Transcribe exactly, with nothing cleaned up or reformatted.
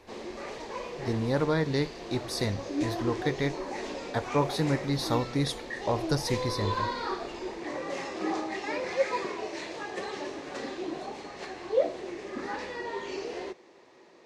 The nearby Lake Ibsen is located approximately southeast of the city centre.